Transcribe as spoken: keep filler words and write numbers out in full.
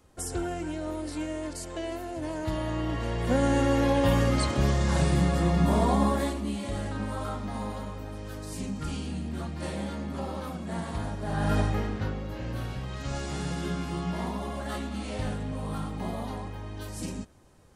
Sueños y esperanzas. Hay un rumor en mi amor, sin ti no tengo nada. Hay un rumor en mi amor, sin